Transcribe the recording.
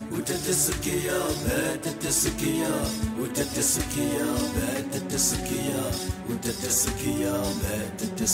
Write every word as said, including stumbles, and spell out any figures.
उठते सुखिया बैठते सुखिया उठते सुखिया बैठते सुखिया उठते सुखिया बैठते